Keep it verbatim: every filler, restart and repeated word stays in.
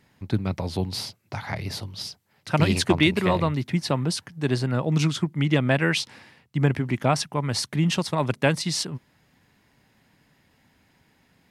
En toen met dat zons, dat ga je soms. Het gaat nog iets breder wel dan die tweets van Musk. Er is een uh, onderzoeksgroep Media Matters die met een publicatie kwam met screenshots van advertenties